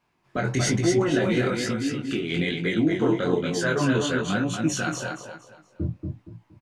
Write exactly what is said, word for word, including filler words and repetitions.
Participó en la guerra civil que en el Perú protagonizaron los hermanos Pizarro.